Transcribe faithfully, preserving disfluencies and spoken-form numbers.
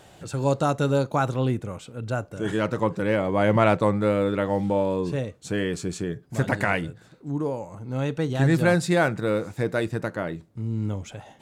La gotata de quatre litros, exacte. Sí, que ja te contaré, vaya maratón de Dragon Ball. Sí. Sí, sí, sí. Zetai. Uro, no he pillat. Quina diferència entre Zeta i Zetakai? No ho sé.